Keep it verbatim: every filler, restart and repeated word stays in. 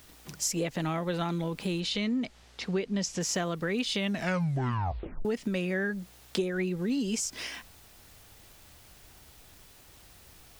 C F N R was on location to witness the celebration with Mayor Gary Reese.